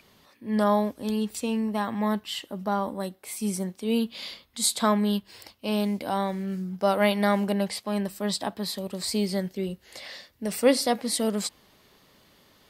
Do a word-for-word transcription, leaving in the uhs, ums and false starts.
know anything that much about like season three, just tell me. And um but right now I'm gonna explain the first episode of season three. The first episode of